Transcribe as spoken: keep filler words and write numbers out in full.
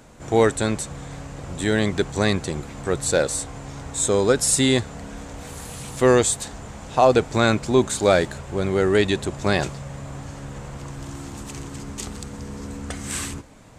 important during the planting process. So let's see first how the plant looks like when we're ready to plant.